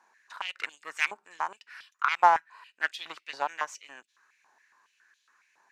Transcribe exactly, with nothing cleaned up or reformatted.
treibt im gesamten Land, aber natürlich besonders in